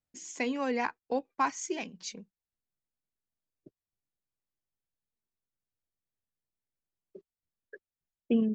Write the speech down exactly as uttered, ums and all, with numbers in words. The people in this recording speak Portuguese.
sem olhar o paciente. Sim.